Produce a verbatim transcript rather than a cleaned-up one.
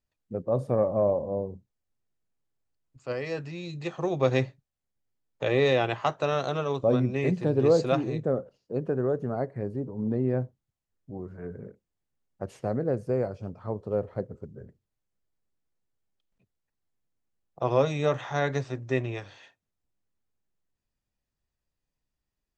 بتأثر، اه اه. فهي دي دي حروب اهي. فهي يعني حتى انا انا لو طيب تمنيت انت ان السلاح دلوقتي، ي- انت انت دلوقتي معاك هذه الأمنية، وهتستعملها ازاي عشان تحاول تغير حاجة في الدنيا؟ اغير حاجة في الدنيا.